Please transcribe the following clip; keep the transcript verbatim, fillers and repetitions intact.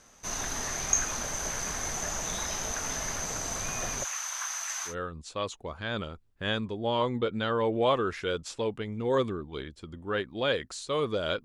Where in Susquehanna, and the long but narrow watershed sloping northerly to the Great Lakes, so that,